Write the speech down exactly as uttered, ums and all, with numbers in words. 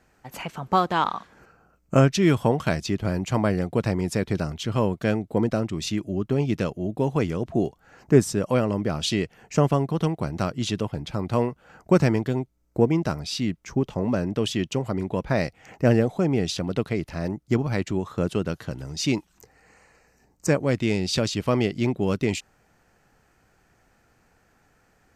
采访报道。而至于鸿海集团创办人郭台铭在退党之后跟国民党主席吴敦义的吴郭会有谱，对此欧阳龙表示，双方沟通管道一直都很畅通，郭台铭跟国民党系出同门，都是中华民国派，两人会面什么都可以谈，也不排除合作的可能性。在外电消息方面，英国电讯